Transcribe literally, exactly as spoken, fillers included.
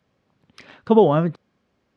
เขาบอกว่า